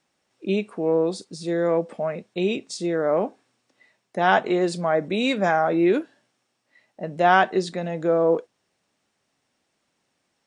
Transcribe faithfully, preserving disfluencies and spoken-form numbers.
equals zero point eight zero. That is my B value, and that is going to go